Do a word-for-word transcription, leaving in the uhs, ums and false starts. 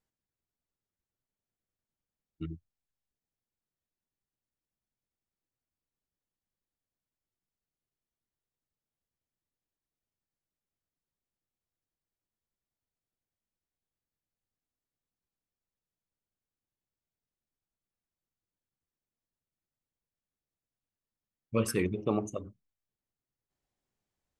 Mmh. Ouais, c'est exactement ça.